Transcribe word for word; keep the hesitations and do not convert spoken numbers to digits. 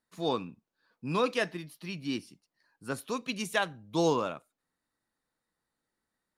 фон Nokia тридцать три десять за сто пятьдесят долларов.